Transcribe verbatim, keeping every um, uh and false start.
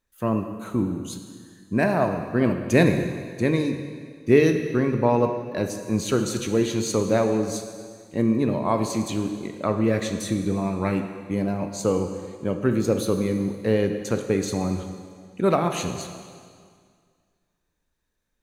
from Kuz. Now, bringing up Denny. Denny did bring the ball up as in certain situations, so that was, and you know, obviously to a reaction to DeLon Wright being out. So, you know, previous episode, me and Ed touched base on, you know, the options.